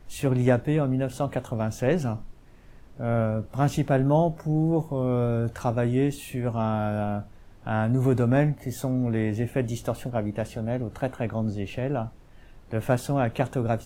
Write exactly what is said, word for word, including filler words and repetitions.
sur l'I A P en mille neuf cent quatre-vingt-seize, euh, principalement pour euh, travailler sur un, un nouveau domaine qui sont les effets de distorsion gravitationnelle aux très très grandes échelles, de façon à cartographier